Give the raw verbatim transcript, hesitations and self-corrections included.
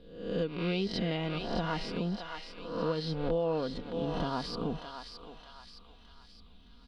The great man of Tarascon was born in Tarascon.